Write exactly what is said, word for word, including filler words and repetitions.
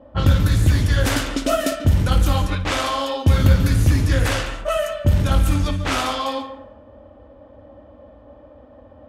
Let me see your hip. Now drop it down. Let me see your hip. Down to the floor.